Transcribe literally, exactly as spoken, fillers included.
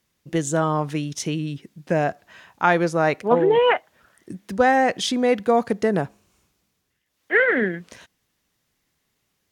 bizarre V T that I was like, wasn't oh, it? Where she made Gorka dinner. Mm.